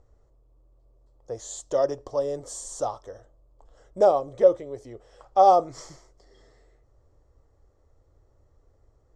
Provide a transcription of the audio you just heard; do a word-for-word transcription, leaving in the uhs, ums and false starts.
They started playing soccer. No, I'm joking with you. Um,